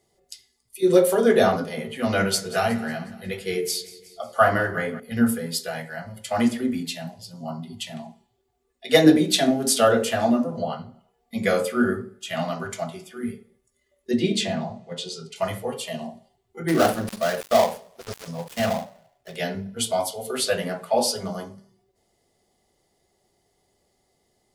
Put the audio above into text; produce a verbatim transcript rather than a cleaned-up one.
If you look further down the page, you'll notice the diagram indicates a primary rate interface diagram of twenty-three B channels and one D channel. Again, the B channel would start at channel number one and go through channel number twenty-three. The D channel, which is the twenty-fourth channel, would be referenced by itself as a single channel, again responsible for setting up call signaling